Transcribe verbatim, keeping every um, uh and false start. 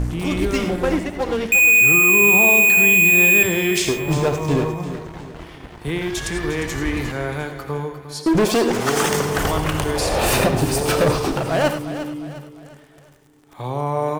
Profitez, ils m'ont pas laissé prendre le risque. Hyper stylé. Age to age re-echoes. Défi. Faire du sport.